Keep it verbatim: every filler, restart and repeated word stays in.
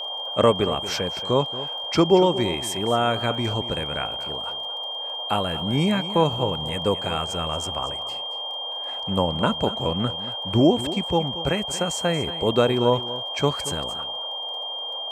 Robila všetko, čo bolo v jej silách, aby ho prevrátila. Ale nijako ho nedokázala zvaliť. No napokon dôvtipom predsa sa jej podarilo, čo chcela.